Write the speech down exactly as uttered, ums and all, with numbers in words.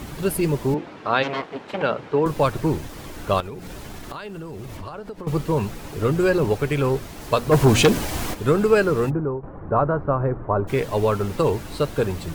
చిత్రసీమకు ఆయన ఇచ్చిన తోడ్పాటుకు గాను ఆయనను భారత ప్రభుత్వం రెండు వేల ఒకటిలో పద్మభూషణ్, రెండు వేల రెండులో దాదాసాహెబ్ ఫాల్కే అవార్డులతో సత్కరించింది.